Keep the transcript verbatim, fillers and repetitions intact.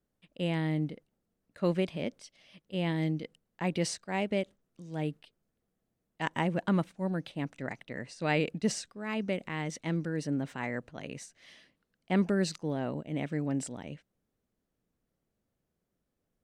and COVID hit, and I describe it like I, I'm a former camp director, so I describe it as embers in the fireplace. Embers glow in everyone's life.